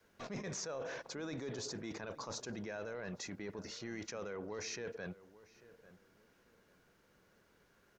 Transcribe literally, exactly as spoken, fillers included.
And so it's really good just to be kind of clustered together and to be able to hear each other worship and